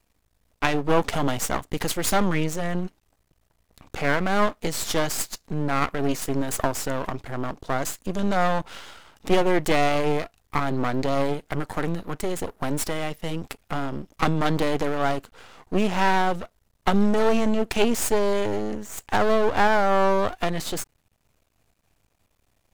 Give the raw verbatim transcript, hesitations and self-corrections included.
I will kill myself, because for some reason Paramount is just not releasing this also on Paramount Plus, even though the other day on Monday, I'm recording it, what day is it? Wednesday, I think. Um, on Monday, they were like, we have a million new cases, LOL, and it's just,